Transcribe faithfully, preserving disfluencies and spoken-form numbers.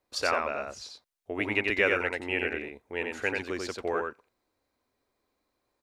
Sound baths, where we can get together in a community we intrinsically support